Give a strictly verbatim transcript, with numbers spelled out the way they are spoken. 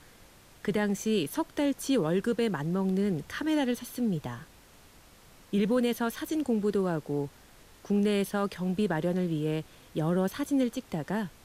그 당시 석 달치 월급에 맞먹는 카메라를 샀습니다. 일본에서 사진 공부도 하고 국내에서 경비 마련을 위해 여러 사진을 찍다가